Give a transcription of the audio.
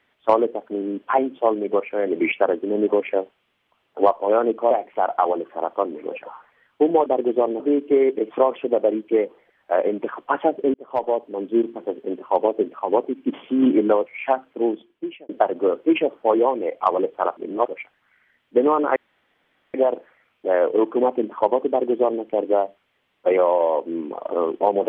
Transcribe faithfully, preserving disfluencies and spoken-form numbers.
سال تقریبی پنج سال می باشه، یعنی بیشتر از این می باشه و پایان کار اکثر اول سرطان می باشه. اون مادرگذارنامه‌ای که اصرار شده برای که انتخاب پس از انتخابات، منظور پس از انتخابات انتخابات که سی الی شصت روز پیش از پیش از پایان اول سرطان نباشه. بنابراین اگر حکومت انتخابات برگزار نکرده و یا آماده